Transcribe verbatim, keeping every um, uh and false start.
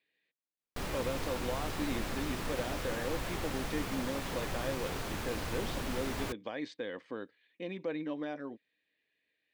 Well, that's a lot that you that you put out there. I hope people were taking notes like I was because there's some really good advice there for anybody, no matter